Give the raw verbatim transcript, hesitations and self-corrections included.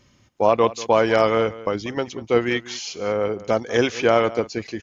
war dort zwei Jahre bei Siemens unterwegs, äh, dann elf Jahre tatsächlich